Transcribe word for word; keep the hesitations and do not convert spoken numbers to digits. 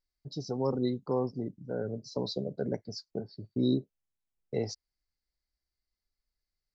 Manches, somos ricos, literalmente somos un hotel que es súper fifí. Es,